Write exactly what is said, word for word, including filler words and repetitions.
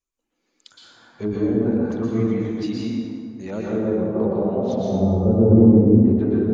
Et au monde, l'origine du petit, et à travers le Coran, sont valoriser les deux.